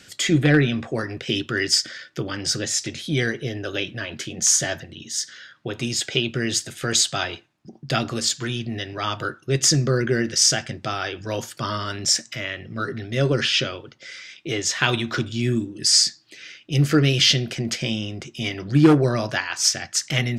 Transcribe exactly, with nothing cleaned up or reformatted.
two very important papers, the ones listed here, in the late nineteen seventies. What these papers, the first by Douglas Breeden and Robert Litzenberger, the second by Rolf Bonds and Merton Miller, showed is how you could use information contained in real-world assets and in